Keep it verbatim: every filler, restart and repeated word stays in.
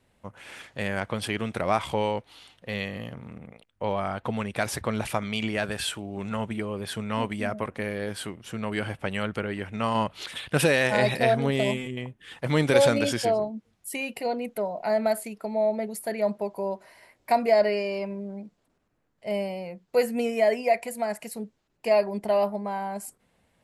eh, a conseguir un trabajo eh, o a comunicarse con la familia de su novio o de su novia Ujú. porque su, su novio es español, pero ellos no. No sé, Ay, es, qué es bonito. muy, es muy Qué interesante, sí, sí, sí. bonito. Sí, qué bonito. Además, sí, como me gustaría un poco cambiar, em, eh, pues mi día a día, que es más, que es un, que hago un trabajo más.